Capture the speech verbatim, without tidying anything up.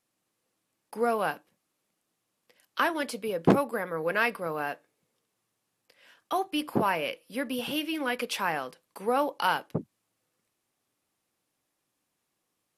Grow up. I want to be a programmer when I grow up. Oh, be quiet. You're behaving like a child. Grow up.